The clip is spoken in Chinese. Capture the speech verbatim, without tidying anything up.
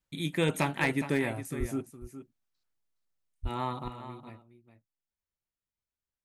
一个障碍就对了，是不是？啊啊，明白明白。